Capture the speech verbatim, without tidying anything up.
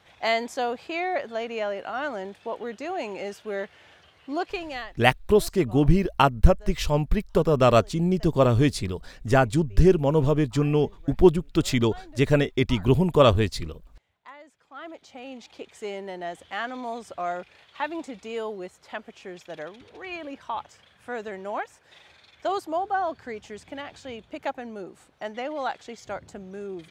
ল্যাক্রোসকে গভীর আধ্যাত্মিক সম্পৃক্ততা দ্বারা চিহ্নিত করা হয়েছিল, যা যুদ্ধের মনোভাবের জন্য উপযুক্ত ছিল যেখানে এটি গ্রহণ করা হয়েছিল। Climate change kicks in, and as animals are having to deal with temperatures that are really hot further north, those mobile creatures can actually pick up and move, and they will actually start to move